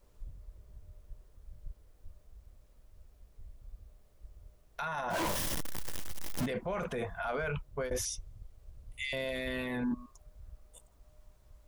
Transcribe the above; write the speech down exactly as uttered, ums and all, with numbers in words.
Ah, deporte. A ver, pues. En,